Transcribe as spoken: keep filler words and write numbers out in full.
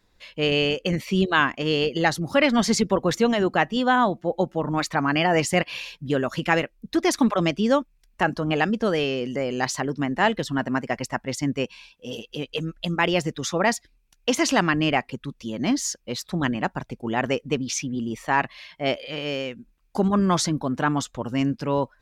eh, encima. Eh, las mujeres, no sé si por cuestión educativa o, po, o por nuestra manera de ser biológica. A ver, tú te has comprometido tanto en el ámbito de, de la salud mental, que es una temática que está presente eh, en, en varias de tus obras. ¿Esa es la manera que tú tienes? ¿Es tu manera particular de, de visibilizar eh, eh, cómo nos encontramos por dentro